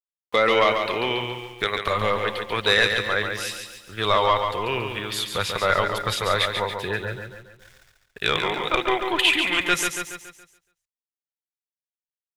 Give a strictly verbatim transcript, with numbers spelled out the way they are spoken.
qual era o ator, que eu não tava muito por dentro, mas vi lá o ator, vi os personagens, alguns personagens que vão ter, né? Eu não, eu não curti muito essa.